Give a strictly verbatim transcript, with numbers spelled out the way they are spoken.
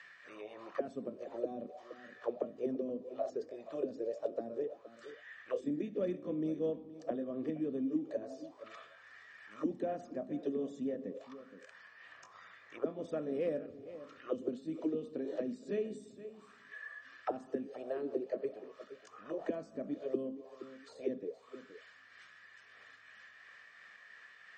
y en mi caso particular compartiendo las escrituras de esta tarde, los invito a ir conmigo al Evangelio de Lucas, Lucas capítulo siete. Y vamos a leer los versículos treinta y seis hasta el final del capítulo. Lucas capítulo siete.